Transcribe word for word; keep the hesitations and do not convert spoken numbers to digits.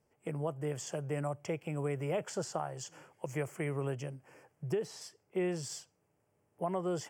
in what they've said. They're not taking away the exercise of your free religion. This is one of those